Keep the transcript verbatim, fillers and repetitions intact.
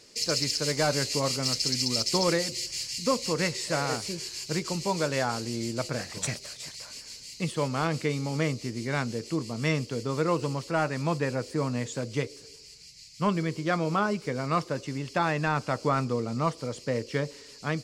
di sfregare il suo organo stridulatore. Dottoressa, eh, sì. ricomponga le ali, la prego. Certo, certo. Insomma, anche in momenti di grande turbamento è doveroso mostrare moderazione e saggezza. Non dimentichiamo mai che la nostra civiltà è nata quando la nostra specie ha